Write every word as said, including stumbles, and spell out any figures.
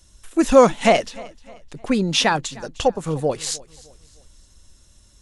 "With her head," the Queen shouted at the top of her voice.